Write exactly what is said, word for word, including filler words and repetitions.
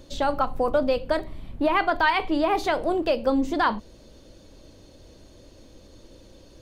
शव का फोटो देखकर यह बताया कि यह शव उनके गुमशुदा